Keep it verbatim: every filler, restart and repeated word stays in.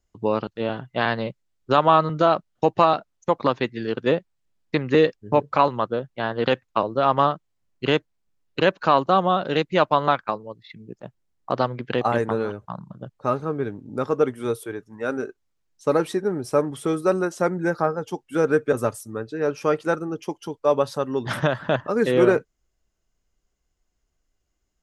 bu arada ya. Yani zamanında pop'a çok laf edilirdi. Şimdi Hı hı. pop kalmadı. Yani rap kaldı ama rap rap kaldı ama rap'i yapanlar kalmadı şimdi de. Adam gibi rap Aynen yapanlar öyle. kalmadı. Kankam benim ne kadar güzel söyledin. Yani sana bir şey diyeyim mi? Sen bu sözlerle sen bile kanka çok güzel rap yazarsın bence. Yani şu ankilerden de çok çok daha başarılı olursun. Kanka işte Eyvallah. böyle